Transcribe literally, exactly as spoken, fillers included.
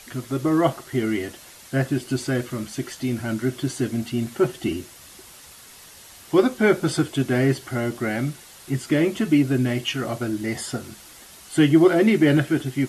of the Baroque period, that is to say from sixteen hundred to seventeen fifty. For the purpose of today's program, it's going to be the nature of a lesson. So you will only benefit if you